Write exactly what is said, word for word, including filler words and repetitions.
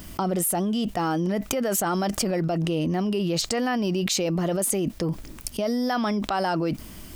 ಅವರ ಸಂಗೀತ, ನೃತ್ಯದ ಸಾಮರ್ಥ್ಯಗಳ ಬಗ್ಗೆ ನಮಗೆ ಎಷ್ಟೆಲ್ಲ ನಿರೀಕ್ಷೆ, ಭರವಸೆ ಇತ್ತು, ಎಲ್ಲ ಮಣ್ಪಾಲಾಗೋಯ್ತು.